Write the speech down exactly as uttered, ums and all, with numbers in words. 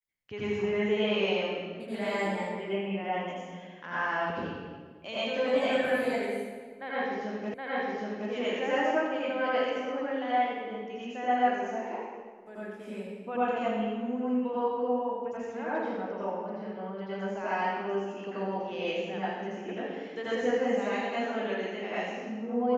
Que es de, Migraña. de, de migrañas. Ah, ok. Entonces, ¿Tú qué prefieres? no, yo siempre, no, yo siempre, sí, ¿sabes por qué no escojo la, el dentista de la resaca? ¿Por qué? Porque a mí muy poco, pues primero yo no tomo, yo no, yo no salgo así como fiesta, nada por el estilo. Entonces pensar en los dolores de cabeza es muy